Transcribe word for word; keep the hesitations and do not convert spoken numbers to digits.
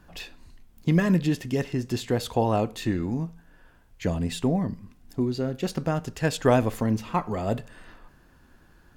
He manages to get his distress call out to Johnny Storm, who was uh, just about to test drive a friend's hot rod